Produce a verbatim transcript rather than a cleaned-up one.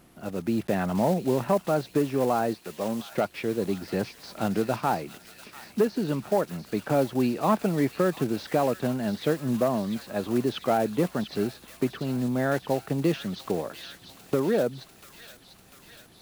of a beef animal will help us visualize the bone structure that exists under the hide. This is important because we often refer to the skeleton and certain bones as we describe differences between numerical condition scores. The ribs